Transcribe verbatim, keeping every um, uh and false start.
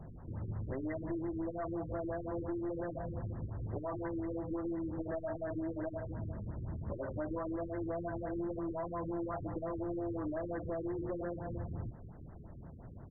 من يهده الله فلا مضل له ومن يضلل فلا هادي له وأشهد أن لا إله إلا الله وحده لا شريك له